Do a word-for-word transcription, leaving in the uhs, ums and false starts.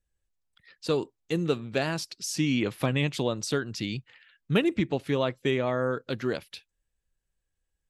So in the vast sea of financial uncertainty, many people feel like they are adrift.